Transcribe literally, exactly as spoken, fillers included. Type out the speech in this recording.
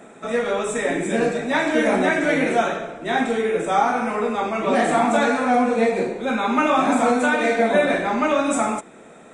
വ്യവസ്ഥയെ അനുസരിച്ച് ഞാൻ ചോദിക്കട്ടെ ഞാൻ ചോദിക്കട്ടെ സാറേ ഞാൻ ചോദിക്കട്ടെ സാറിനോട് നമ്മൾ വന്ന് സംസാരിക്കണം. ഇല്ല നമ്മൾ വന്ന് സംസാരിക്കില്ല നമ്മൾ വന്ന്